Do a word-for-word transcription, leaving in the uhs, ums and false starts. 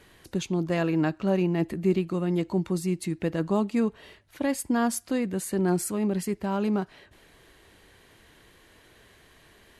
Uspešno deli na klarinet, dirigovanje, kompoziciju i pedagogiju, Frest nastoji da se na svojim recitalima